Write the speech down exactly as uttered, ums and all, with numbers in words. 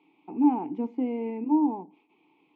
まあ、女性も